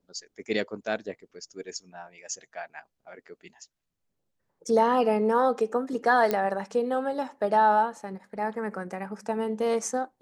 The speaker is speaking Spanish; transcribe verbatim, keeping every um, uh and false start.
no sé, te quería contar, ya que pues tú eres una amiga cercana, a ver qué opinas. Claro, no, qué complicado, la verdad es que no me lo esperaba, o sea, no esperaba que me contara justamente eso